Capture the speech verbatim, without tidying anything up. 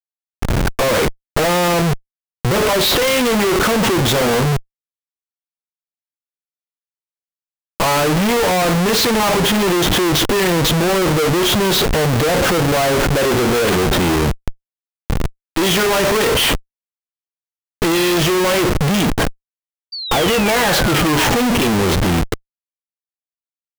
Alright. Um, but by staying in your comfort zone, uh, you are missing opportunities to experience more of the richness and depth of life that is available to you. Is your life rich? Is your life deep? I didn't ask if your thinking was deep.